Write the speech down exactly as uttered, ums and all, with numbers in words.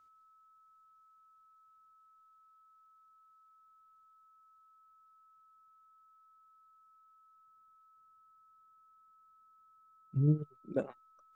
Hum, não.